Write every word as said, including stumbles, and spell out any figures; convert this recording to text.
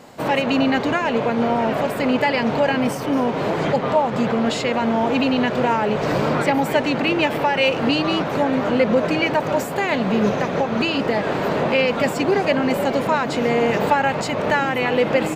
Fare vini naturali quando forse in Italia ancora nessuno o pochi conoscevano i vini naturali. Siamo stati i primi a fare vini con le bottiglie tappostelvini, tappo a vite, e ti assicuro che non è stato facile far accettare alle persone